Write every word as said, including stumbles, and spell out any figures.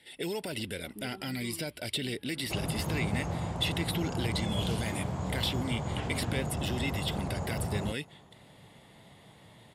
Europa Liberă a analizat acele legislații străine și textul legii moldovene. Ca și unii experți juridici contactați de noi,